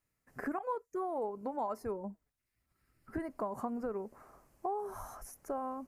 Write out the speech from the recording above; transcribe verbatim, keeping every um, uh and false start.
그런 것도 너무 아쉬워. 그니까 강제로. 아 진짜